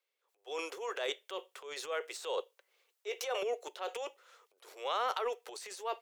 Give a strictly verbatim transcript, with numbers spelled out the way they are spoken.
বন্ধুৰ দায়িত্বত থৈ যোৱাৰ পিছত এতিয়া মোৰ কোঠাটোত ধোঁৱা আৰু পচি যোৱা